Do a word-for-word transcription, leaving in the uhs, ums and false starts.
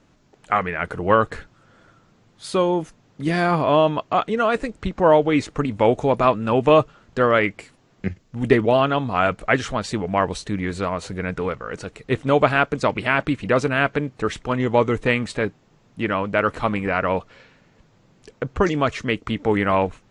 I mean, that could work. So, yeah, um, uh, you know, I think people are always pretty vocal about Nova. They're like, they want them. I, I just want to see what Marvel Studios is honestly going to deliver. It's like, if Nova happens, I'll be happy. If he doesn't happen, there's plenty of other things that, you know, that are coming that'll pretty much make people, you know,